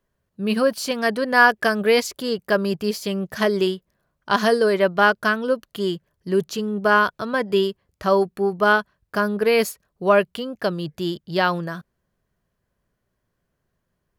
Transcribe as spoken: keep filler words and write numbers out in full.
ꯃꯤꯍꯨꯠꯁꯤꯡ ꯑꯗꯨꯅ ꯀꯪꯒ꯭ꯔꯦꯁꯀꯤ ꯀꯃꯤꯇꯤꯁꯤꯡ ꯈꯜꯂꯤ, ꯑꯍꯜ ꯑꯣꯏꯔꯕ ꯀꯥꯡꯂꯨꯞꯀꯤ ꯂꯨꯆꯤꯡꯕ ꯑꯃꯗꯤ ꯊꯧꯄꯨꯕ ꯀꯪꯒ꯭ꯔꯦꯁ ꯋꯥꯔꯀꯤꯡ ꯀꯝꯃꯤꯇꯤ ꯌꯥꯎꯅ꯫